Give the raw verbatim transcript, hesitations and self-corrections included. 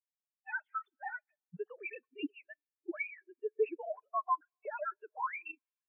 After that, the deleted scene, Lee is disabled among scattered debris.